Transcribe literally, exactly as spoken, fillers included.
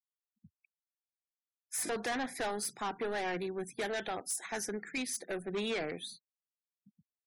Sildenafil's popularity with young adults has increased over the years.